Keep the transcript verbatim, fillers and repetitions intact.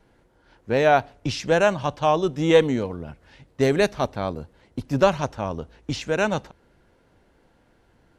Veya işveren hatalı diyemiyorlar. Devlet hatalı, iktidar hatalı, işveren hatalı.